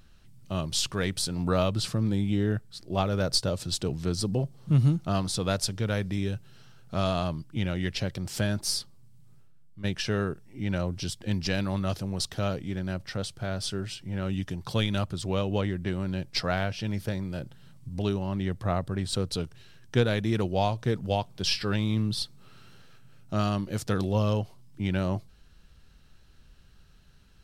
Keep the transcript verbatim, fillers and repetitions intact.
um, scrapes and rubs from the year. A lot of that stuff is still visible. Mm-hmm. Um, so that's a good idea. Um, you know, you're checking fence. Make sure, you know, just in general, nothing was cut. You didn't have trespassers. You know, you can clean up as well while you're doing it. Trash, anything that blew onto your property. So it's a good idea to walk it, walk the streams um, if they're low, you know.